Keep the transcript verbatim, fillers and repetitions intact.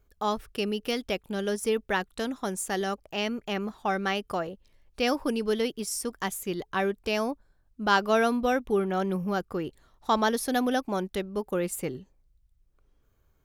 Of chemical টেকনলজিৰ প্ৰাক্তন সঞ্চালক M M শৰ্মাই কয়, তেওঁ শুনিবলৈ ইচ্ছুক আছিল আৰু তেওঁ বাগড়ম্বৰপূৰ্ণ নোহোৱাকৈ সমালোচনামূলক মন্তব্য কৰিছিল।